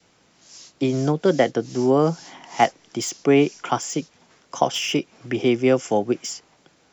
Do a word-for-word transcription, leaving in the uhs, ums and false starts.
It noted that the duo had displayed classic courtship behaviour for weeks